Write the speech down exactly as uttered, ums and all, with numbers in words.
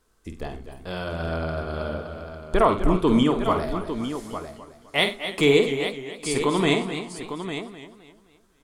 Ti tende. Uh, però il punto mio qual è? È che secondo me, secondo me